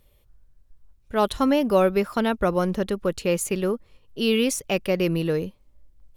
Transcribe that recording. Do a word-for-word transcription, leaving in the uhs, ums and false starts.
প্ৰথমে গৰৱেষণা প্ৰবন্ধটো পঠিয়াইছিলোঁ ইৰিশ একেডেমীলৈ